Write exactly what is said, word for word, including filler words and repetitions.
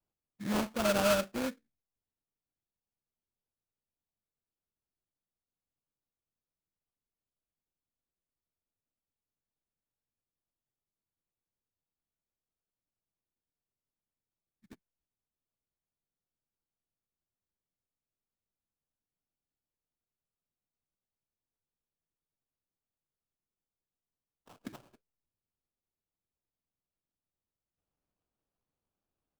No te agrada a ti.